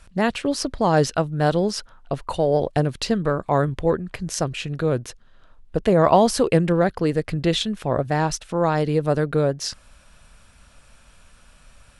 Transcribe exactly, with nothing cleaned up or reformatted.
Natural supplies of metals, of coal, and of timber are important consumption goods, but they are also indirectly the condition for a vast variety of other goods.